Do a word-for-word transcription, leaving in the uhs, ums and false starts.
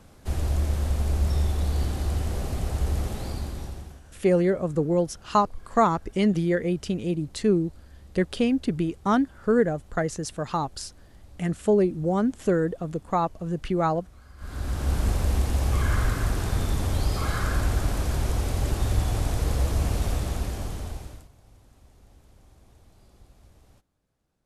Failure of the world's hop crop in the year eighteen eighty-two, there came to be unheard of prices for hops, and fully one-third of the crop of the Puyallup